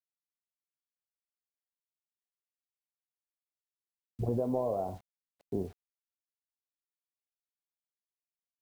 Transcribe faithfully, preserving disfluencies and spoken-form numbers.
Muy de moda. Sí.